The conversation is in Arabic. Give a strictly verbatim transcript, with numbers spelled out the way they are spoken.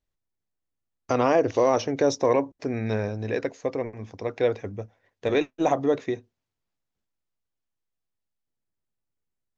انا عارف، اه عشان كده استغربت ان ان لقيتك في فتره من الفترات كده بتحبها. طب ايه اللي حببك فيها؟